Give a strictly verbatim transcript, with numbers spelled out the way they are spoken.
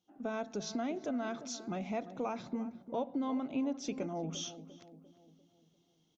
Waard de sneintenachts mei hertklachten opnommen yn it sikehûs.